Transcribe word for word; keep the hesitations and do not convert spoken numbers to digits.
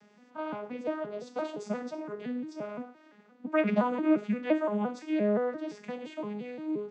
Uh, we got a special sense of organs, uh, bringing on a few different ones here, just kind of showing you